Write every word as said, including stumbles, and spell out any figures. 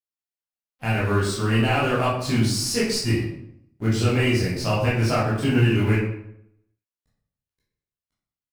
anniversary. Now they're up to sixty, which is amazing. So I'll take this opportunity to win